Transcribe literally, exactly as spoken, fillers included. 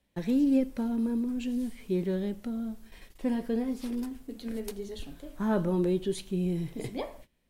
Riez pas, maman, je ne filerai pas. Tu la connais, celle-là? Tu me l'avais déjà chantée. Ah bon, ben tout ce qui est... C'est bien.